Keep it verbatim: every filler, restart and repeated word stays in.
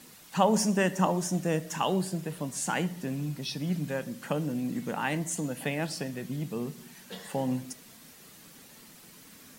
Tausende, Tausende, Tausende von Seiten geschrieben werden können über einzelne Verse in der Bibel von